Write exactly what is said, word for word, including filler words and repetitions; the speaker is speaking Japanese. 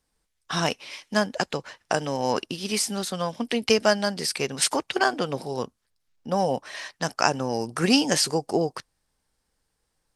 はい。なん、あと、あの、イギリスのその、本当に定番なんですけれども、スコットランドの方の、なんかあの、グリーンがすごく多く